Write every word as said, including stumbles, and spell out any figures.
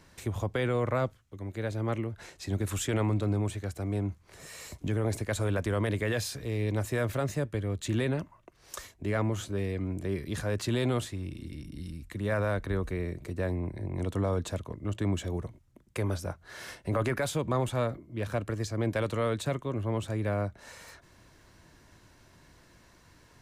hip hopero, rap, o como quieras llamarlo, sino que fusiona un montón de músicas también. Yo creo en este caso de Latinoamérica. Ella es eh, nacida en Francia, pero chilena, digamos, de, de hija de chilenos y, y criada, creo que, que ya en, en el otro lado del charco. No estoy muy seguro. ¿Qué más da? En cualquier caso, vamos a viajar precisamente al otro lado del charco. Nos vamos a ir a...